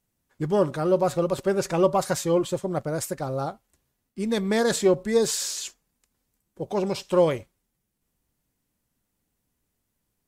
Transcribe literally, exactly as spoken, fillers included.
Λοιπόν, καλό Πάσχα, καλό Πάσχα, παιδες, καλό Πάσχα σε όλους. Εύχομαι να περάσετε καλά. Είναι μέρες οι οποίες ο κόσμος τρώει.